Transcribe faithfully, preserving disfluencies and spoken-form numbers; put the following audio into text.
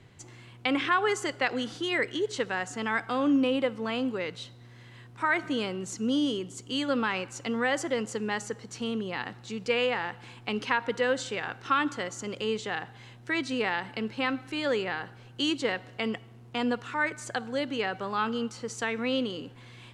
And how is it that we hear, each of us, in our own native language? Parthians, Medes, Elamites, and residents of Mesopotamia, Judea and Cappadocia, Pontus and Asia, Phrygia and Pamphylia, Egypt and, and the parts of Libya belonging to Cyrene,